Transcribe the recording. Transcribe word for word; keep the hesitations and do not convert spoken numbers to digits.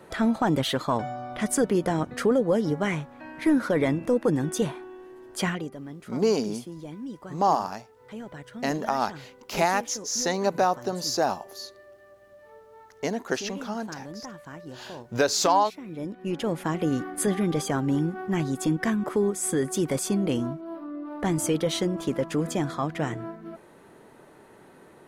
瘫痪的时候，他自闭到除了我以外，任何人都不能见。家里的门窗必须严密关闭，还要把窗帘拉上。Cats sing about themselves in a Christian context. The song 善人宇宙法里滋润着小明那已经干枯死寂的心灵，伴随着身体的逐渐好转。